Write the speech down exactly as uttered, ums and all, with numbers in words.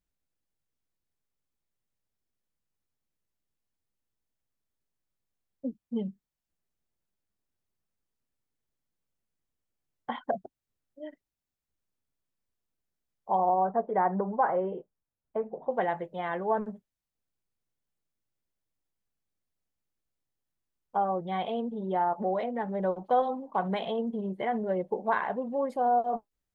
Ừm. Ồ, sao chị đoán đúng vậy? Em cũng không phải làm việc nhà luôn. Ở nhà em thì à, bố em là người nấu cơm, còn mẹ em thì sẽ là người phụ họa vui vui cho